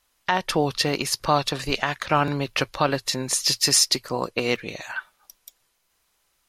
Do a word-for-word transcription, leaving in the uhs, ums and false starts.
Atwater is part of the Akron Metropolitan Statistical Area.